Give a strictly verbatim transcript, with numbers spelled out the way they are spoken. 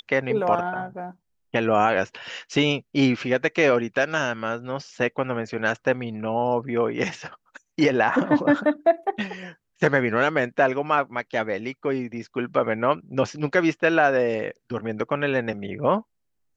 que no Que lo importa, haga. que lo hagas. Sí, y fíjate que ahorita nada más, no sé, cuando mencionaste a mi novio y eso, y el agua, se me vino a la mente algo ma- maquiavélico y discúlpame, ¿no? No sé, ¿nunca viste la de Durmiendo con el enemigo?